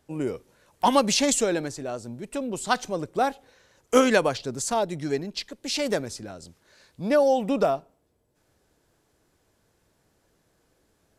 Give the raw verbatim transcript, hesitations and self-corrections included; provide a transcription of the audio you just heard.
oluyor. Ama bir şey söylemesi lazım. Bütün bu saçmalıklar öyle başladı. Sadi Güven'in çıkıp bir şey demesi lazım. Ne oldu da